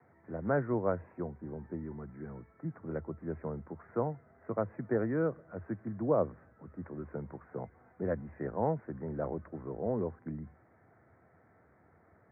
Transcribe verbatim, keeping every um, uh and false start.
La majoration qu'ils vont payer au mois de juin au titre de la cotisation un pour cent sera supérieure à ce qu'ils doivent au titre de ce un pour cent. Mais la différence, eh bien, ils la retrouveront lorsqu'ils